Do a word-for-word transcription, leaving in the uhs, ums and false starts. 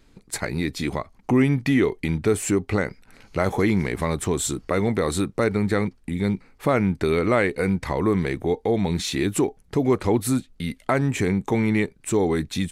产业计划 Green Deal Industrial Plan 来回应美方的措施。白宫表示，拜登将与跟范德赖恩讨论美国欧盟协作，透过投资以安全供应链作为基